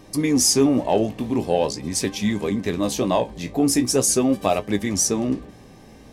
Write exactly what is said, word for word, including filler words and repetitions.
Menção ao Outubro Rosa, iniciativa internacional de conscientização para a prevenção